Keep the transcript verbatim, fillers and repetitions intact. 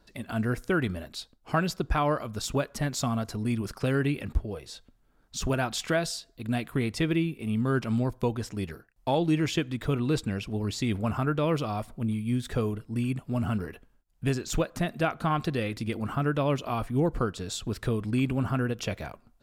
in under thirty minutes. Harness the power of the Sweat Tent Sauna to lead with clarity and poise. Sweat out stress, ignite creativity, and emerge a more focused leader. All Leadership Decoded listeners will receive one hundred dollars off when you use code lead one hundred. Visit sweat tent dot com today to get one hundred dollars off your purchase with code lead one hundred at checkout.